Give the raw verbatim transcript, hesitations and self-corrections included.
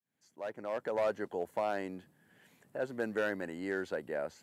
It's like an archaeological find. It hasn't been very many years, I guess,